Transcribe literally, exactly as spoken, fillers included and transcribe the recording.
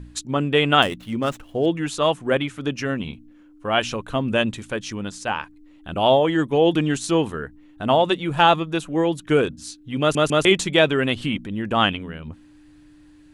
Next Monday night you must hold yourself ready for the journey, for I shall come then to fetch you in a sack, and all your gold and your silver, and all that you have of this world's goods, you must, must, must lay together in a heap in your dining room.